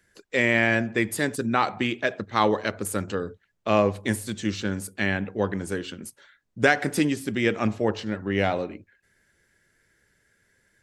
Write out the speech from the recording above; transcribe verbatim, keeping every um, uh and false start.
and they tend to not be at the power epicenter of institutions and organizations. That continues to be an unfortunate reality.